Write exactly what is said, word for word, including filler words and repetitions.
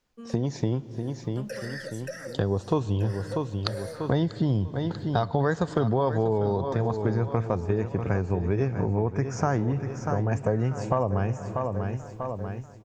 Sim, sim, sim, sim, sim, sim. Que é gostosinho, é gostosinho, é gostosinho. Mas enfim, mas enfim, a conversa foi boa, vou ter umas coisinhas pra fazer aqui pra resolver. Eu vou ter que sair, então mais tarde a gente fala mais, fala mais, fala mais.